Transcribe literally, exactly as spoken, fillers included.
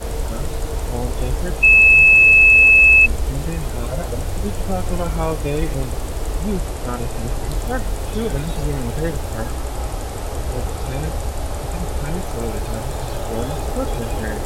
all anchored. And then uh, this is talking about how they and use honestly. Part two, and this is even my favorite part. It's kind of, I think it's kind of slow this time. This is slow. It's